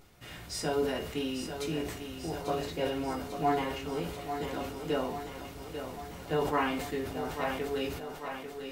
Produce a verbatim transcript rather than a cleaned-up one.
so that the so teeth that the, will close together more more naturally. They'll, they'll, they'll grind food more effectively.